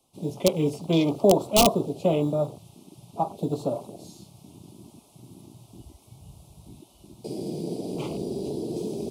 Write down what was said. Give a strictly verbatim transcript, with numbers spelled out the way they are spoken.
is, is being forced out of the chamber up to the surface.